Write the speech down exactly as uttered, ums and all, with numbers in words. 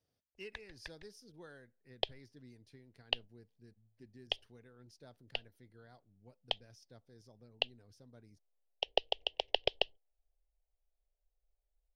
It is. So this is where it, it pays to be in tune kind of with the, the Diz Twitter and stuff and kind of figure out what the best stuff is. Although, you know, somebody's